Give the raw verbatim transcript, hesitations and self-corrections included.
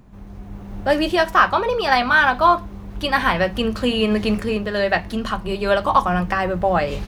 โดยวิธีรักษาก็ไม่ได้มีอะไรมากแล้วก็กินอาหารแบบกินคลีนกินคลีนไปเลยแบบกินผักเยอะๆแล้วก็ออกกำลังกายบ่อยๆ